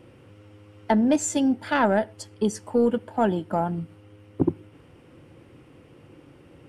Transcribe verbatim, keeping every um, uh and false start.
A missing parrot is called a polygon.